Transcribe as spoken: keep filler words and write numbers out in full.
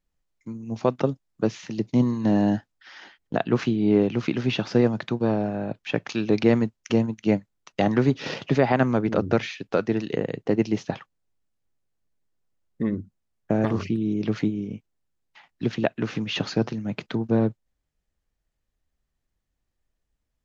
مفضل، بس الاتنين آه، لا، لوفي لوفي لوفي شخصية مكتوبة بشكل جامد جامد جامد. يعني لوفي لوفي أحيانا ما مم. بيتقدرش التقدير التقدير اللي يستاهله. مم. فاهمك. لوفي لوفي لوفي لا لوفي من الشخصيات المكتوبة